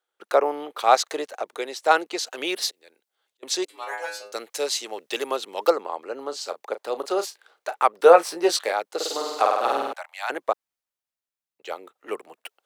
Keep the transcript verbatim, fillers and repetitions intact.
کرُن خاص کٔرِتھ افغٲنِستان کِس أمیٖر سٕنٛدٮ۪ن ییٚمہِ سۭتۍ مراٹھا سلطنتس یِمو دِلہِ منٛز مۄغل معاملن منٛز سبقت تھٲومٕژ ٲس تہٕ ابدال سٕنٛدِس قیادتس منٛز افغانن درمیانہٕ جنگ لوٚڑمُت.